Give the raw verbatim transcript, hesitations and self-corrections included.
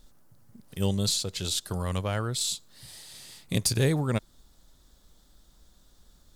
illness such as coronavirus. And today we're going to